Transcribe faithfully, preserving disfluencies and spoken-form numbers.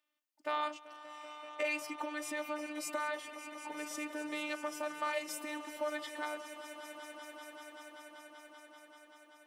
Eis que comecei a fazer um estágio, comecei também a passar mais tempo fora de casa.